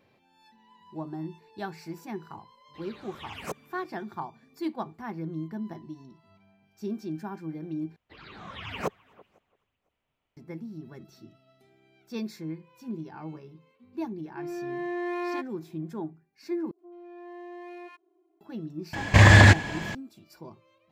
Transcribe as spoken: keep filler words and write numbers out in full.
我们要实现好、维护好、发展好最广大人民根本利益，紧紧抓住人民的利益问题，坚持尽力而为、量力而行，深入群众、深入惠民生的核心举措。